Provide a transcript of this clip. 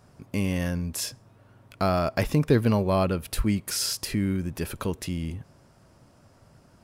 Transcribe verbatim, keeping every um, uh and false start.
and uh, I think there have been a lot of tweaks to the difficulty